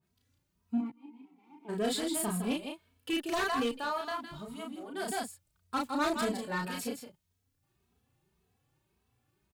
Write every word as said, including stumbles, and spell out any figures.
પ્રદર્શન સામે કેટલાક નેતાઓના ભવ્ય બોનસ અપમાનજનક લાગે છે.